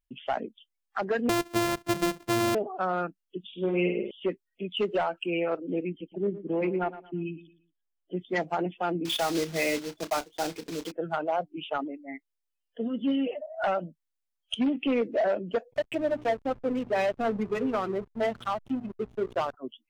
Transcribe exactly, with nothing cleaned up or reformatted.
Five. अगर मैं तो पिछले से पीछे जाके और मेरी जितनी ग्रोइंग अप थी, जिसमें अफगानिस्तान भी शामिल है, जिसमें पाकिस्तान के पॉलिटिकल हालात भी शामिल हैं, तो मुझे क्योंकि जब तक कि मेरा पैसा तो नहीं गया था, बी वेरी ऑनेस्ट, मैं काफी डिस्टर्ब हो चुकी